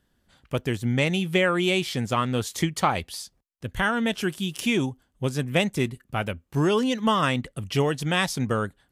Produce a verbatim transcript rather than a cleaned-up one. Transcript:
But there's many variations on those two types. The parametric E Q was invented by the brilliant mind of George Massenburg